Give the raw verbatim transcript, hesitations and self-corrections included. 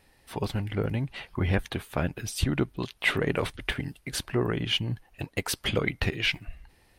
Reinforcement learning, we have to find a suitable trade-off between exploration and exploitation.